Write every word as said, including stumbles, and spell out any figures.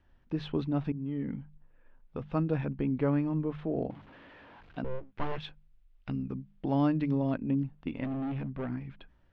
This was nothing new. The thunder had been going on before, and the bright and the blinding lightning the enemy had braved.